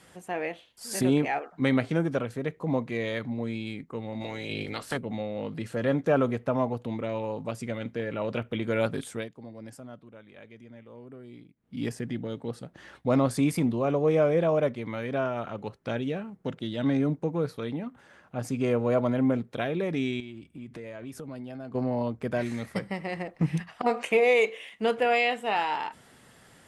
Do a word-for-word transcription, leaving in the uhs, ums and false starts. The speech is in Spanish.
a saber de lo Sí, que hablo. me imagino que te refieres como que es muy, como muy, no sé, como diferente a lo que estamos acostumbrados básicamente de las otras películas de Shrek, como con esa naturalidad que tiene el ogro y, y ese tipo de cosas. Bueno, sí, sin duda lo voy a ver ahora que me voy a ir a acostar ya, porque ya me dio un poco de sueño, así que voy a ponerme el tráiler y, y te aviso mañana cómo, qué tal me fue. Ok, no te vayas a,